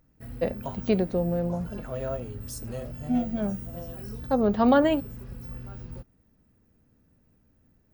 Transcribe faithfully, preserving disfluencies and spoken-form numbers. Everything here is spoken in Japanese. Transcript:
であ、できると思います。かなり早いですね。うんうん。へえ。多分玉ねぎ